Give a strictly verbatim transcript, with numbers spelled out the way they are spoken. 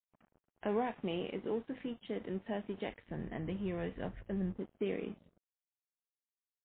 Arachne is also featured in Percy Jackson and the Heroes of Olympus series.